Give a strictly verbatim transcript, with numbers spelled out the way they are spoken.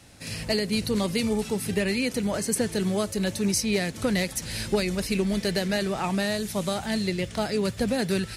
الذي تنظمه كونفدرالية المؤسسات المواطنة التونسية كونكت، ويمثل منتدى مال وأعمال فضاء للقاء والتبادل